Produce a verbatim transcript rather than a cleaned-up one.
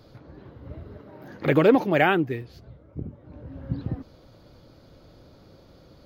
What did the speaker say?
Recordemos cómo era antes.